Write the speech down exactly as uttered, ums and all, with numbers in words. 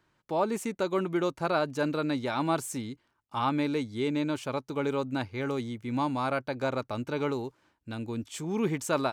Policy ತಗೊಂಡ್ಬಿಡೋ ಥರ ಜನ್ರನ್ನ ಯಾಮಾರ್ಸಿ ಆಮೇಲೆ ಏನೇನೋ ಷರತ್ತುಗಳಿರೋದ್ನ ಹೇಳೋ ಈ ವಿಮಾ ಮಾರಾಟಗಾರ್ರ ತಂತ್ರಗಳು ನಂಗೊಂಚೂರೂ ಹಿಡ್ಸಲ್ಲ.